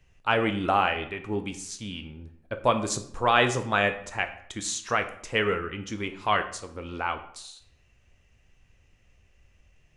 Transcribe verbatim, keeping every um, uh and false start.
I relied it will be seen, upon the surprise of my attack, to strike terror into the hearts of the louts.